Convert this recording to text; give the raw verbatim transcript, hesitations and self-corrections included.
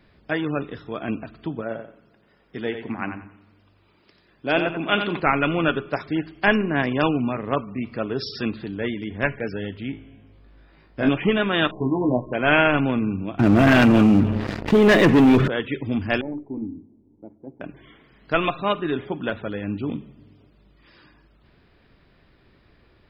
أيها الإخوة أن أكتب إليكم عنه، لأنكم أنتم تعلمون بالتحقيق أن يوم الرب كلص في الليل هكذا يجيء. لأنه حينما يقولون سلام وأمان حينئذ يفاجئهم هلاك بغتة كالمخاض للحبلى فلا ينجون.